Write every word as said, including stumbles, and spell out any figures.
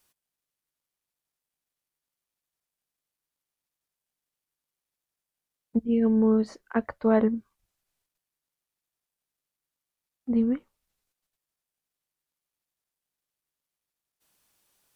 Digamos, actual, dime.